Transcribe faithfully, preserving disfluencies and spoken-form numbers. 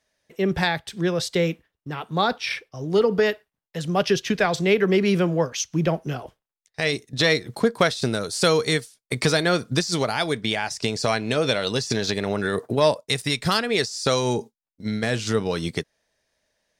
impact real estate? Not much, a little bit, as much as two thousand eight, or maybe even worse. We don't know. Hey, Jay, quick question though. So if, because I know this is what I would be asking, so I know that our listeners are going to wonder, well, if the economy is so measurable, you could,